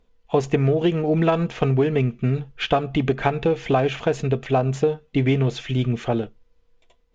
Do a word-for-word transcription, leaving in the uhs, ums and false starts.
Aus dem moorigen Umland von Wilmington stammt die bekannte fleischfressende Pflanze, die Venusfliegenfalle.